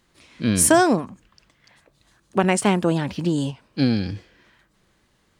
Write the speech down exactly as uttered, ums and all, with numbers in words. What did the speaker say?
ซึ่งวันไนท์สแตนด์ตัวอย่างที่ดี